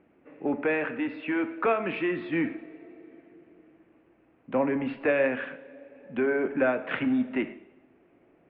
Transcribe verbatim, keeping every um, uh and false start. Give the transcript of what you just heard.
au Père des cieux comme Jésus dans le mystère de la Trinité.